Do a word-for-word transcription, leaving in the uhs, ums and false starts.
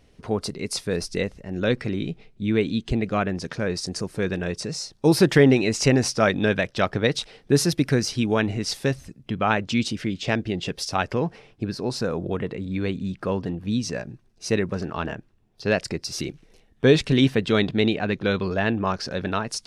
reported its first death, and locally, U A E kindergartens are closed until further notice. Also trending is tennis star Novak Djokovic. This is because he won his fifth Dubai Duty-Free Championships title. He was also awarded a U A E Golden Visa. He said it was an honor. So that's good to see. Burj Khalifa joined many other global landmarks overnight